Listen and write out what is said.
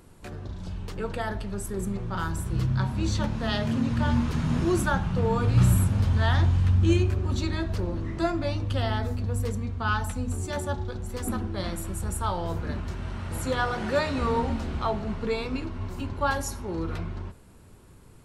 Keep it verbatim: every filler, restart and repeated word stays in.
Eu quero que vocês me passem a ficha técnica, os atores, né? E o diretor. Também quero que vocês me passem se essa, se essa peça, se essa obra, se ela ganhou algum prêmio e quais foram.